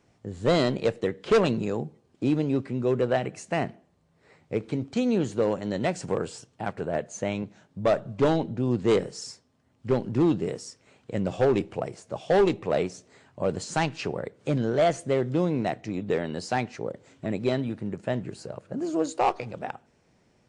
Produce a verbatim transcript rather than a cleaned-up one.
Then, if they're killing you, even you can go to that extent. It continues, though, in the next verse after that, saying, but don't do this. Don't do this in the holy place. The holy place, or the sanctuary, unless they're doing that to you there in the sanctuary. And again, you can defend yourself. And this is what it's talking about.